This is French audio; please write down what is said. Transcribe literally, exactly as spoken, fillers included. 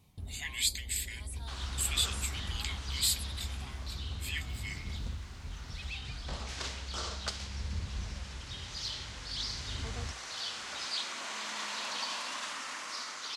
Enfin, le stop fait soixante-huit mille deux cent trente Viroven.